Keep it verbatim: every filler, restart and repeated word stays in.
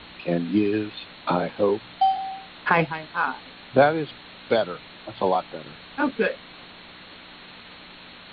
can use, I hope. Hi, hi, hi. That is better. That's a lot better. Oh, good.